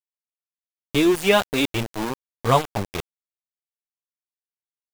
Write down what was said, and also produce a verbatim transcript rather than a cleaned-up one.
সেউজীয়া এই দিনটোৰ ৰং সংকেত।